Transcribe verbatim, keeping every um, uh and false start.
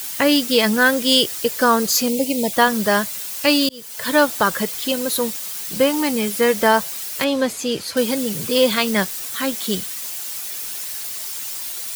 ꯑꯩꯒꯤ ꯑꯉꯥꯡꯒꯤ ꯑꯦꯀꯥꯎꯟꯠ ꯁꯦꯝꯕꯒꯤ ꯃꯇꯥꯡꯗ ꯑꯩ ꯈꯔ ꯄꯥꯈꯠꯈꯤ ꯑꯃꯁꯨꯡ ꯕꯦꯡꯛ ꯃꯦꯅꯦꯖꯔꯗ ꯑꯩ ꯃꯁꯤ ꯁꯣꯏꯍꯟꯅꯤꯡꯗꯦ ꯍꯥꯏꯅ ꯍꯥꯏꯈꯤ꯫